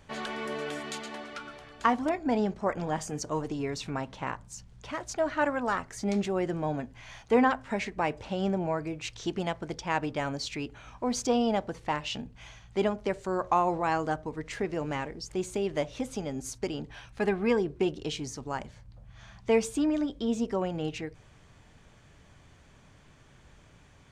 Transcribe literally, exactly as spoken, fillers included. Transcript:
I've learned many important lessons over the years from my cats. Cats know how to relax and enjoy the moment. They're not pressured by paying the mortgage, keeping up with the tabby down the street, or staying up with fashion. They don't get their fur all riled up over trivial matters. They save the hissing and spitting for the really big issues of life. Their seemingly easygoing nature